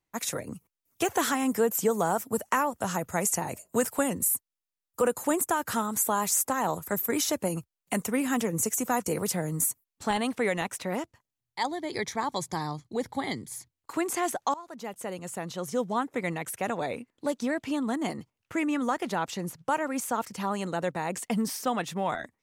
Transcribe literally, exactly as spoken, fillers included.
manufacturing. Get the high-end goods you'll love without the high price tag with Quince. Go to quince.com slash style for free shipping and three sixty-five day returns. Planning for your next trip? Elevate your travel style with Quince. Quince has all the jet-setting essentials you'll want for your next getaway, like European linen, premium luggage options, buttery soft Italian leather bags, and so much more.